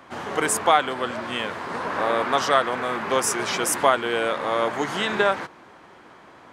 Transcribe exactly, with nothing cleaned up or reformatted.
При спалювальні, на жаль, вона досі ще спалює вугілля.